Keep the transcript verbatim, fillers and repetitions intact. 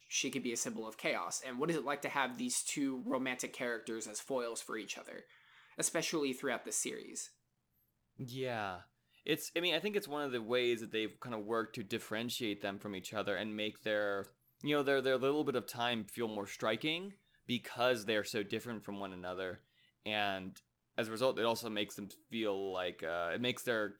she could be a symbol of chaos. And what is it like to have these two romantic characters as foils for each other, especially throughout the series? Yeah. It's, I mean, I think it's one of the ways that they've kind of worked to differentiate them from each other and make their, you know, their, their little bit of time feel more striking because they're so different from one another. And as a result, it also makes them feel like, uh, it makes their